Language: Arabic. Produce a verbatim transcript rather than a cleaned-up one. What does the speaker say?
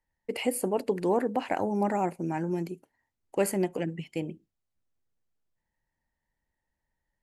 بتحس برضو بدوار البحر، اول مره اعرف المعلومه دي. كويس انك نبهتني.